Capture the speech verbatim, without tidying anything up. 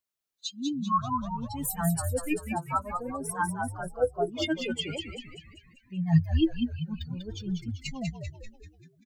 ચીનમાં મને જે સાંસ્કૃતિક તફાવતોનો સામનો કરવો પડી શકે છે તેનાથી હું થોડો ચિંતિત છું.